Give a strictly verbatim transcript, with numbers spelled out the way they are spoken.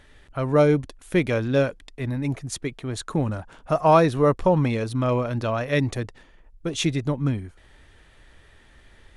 A robed figure lurked in an inconspicuous corner. Her eyes were upon me as Moa and I entered, but she did not move.